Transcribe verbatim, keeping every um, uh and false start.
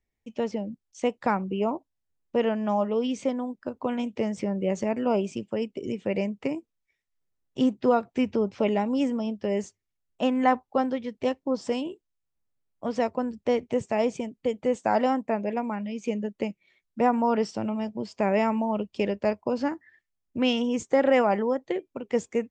situación se cambió, pero no lo hice nunca con la intención de hacerlo, ahí sí fue di- diferente y tu actitud fue la misma. Y entonces, en la, cuando yo te acusé, o sea, cuando te, te estaba diciendo, te, te estaba levantando la mano diciéndote, ve amor, esto no me gusta, ve amor, quiero tal cosa, me dijiste revalúate porque es que